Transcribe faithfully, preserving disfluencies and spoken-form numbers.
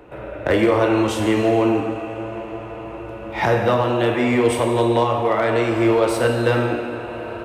أيها المسلمون، حذر النبي صلى الله عليه وسلم